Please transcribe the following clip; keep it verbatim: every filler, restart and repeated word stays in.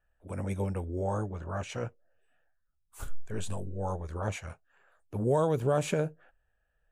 When are we going to war with Russia? There's no war with Russia. The war with Russia